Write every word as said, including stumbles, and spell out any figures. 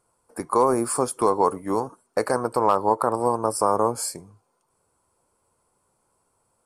Το απαιτητικό ύφος του αγοριού έκανε τον Λαγόκαρδο να ζαρώσει.